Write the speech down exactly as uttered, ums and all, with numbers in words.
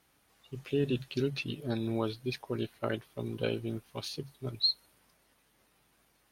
He pleaded guilty and was disqualified from diving for six months.